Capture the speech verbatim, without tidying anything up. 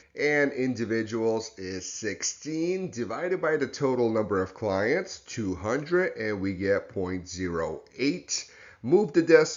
And individuals is sixteen divided by the total number of clients, two hundred, and we get zero point zero eight. Move the decimal